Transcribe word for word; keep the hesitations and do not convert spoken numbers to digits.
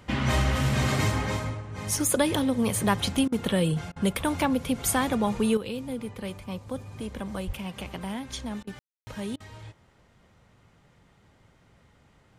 สุดท้ายเอาลงเนี่ยสดับจิตติมิตรีในขนมกรรมวิธีสายระบบ วี โอ เอ ในดิตรีไงพุทธีประใบแขกกระดาษชนะปีเพย์